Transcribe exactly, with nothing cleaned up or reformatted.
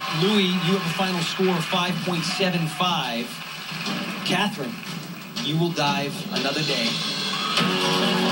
Louis, you have a final score of five point seven five. Catherine, you will dive another day.